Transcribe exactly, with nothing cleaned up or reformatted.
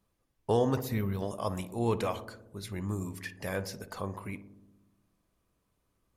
All material on the ore dock was removed down to the concrete.